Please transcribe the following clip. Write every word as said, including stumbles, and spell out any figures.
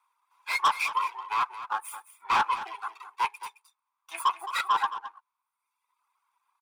Schnappschnecken werden als Wärmebildung entdeckt, die von Hubschraubern